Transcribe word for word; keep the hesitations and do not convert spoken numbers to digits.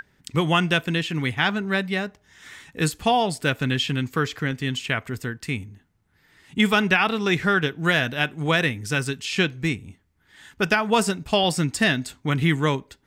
But one definition we haven't read yet is Paul's definition in First Corinthians chapter thirteen. You've undoubtedly heard it read at weddings as it should be. But that wasn't Paul's intent when he wrote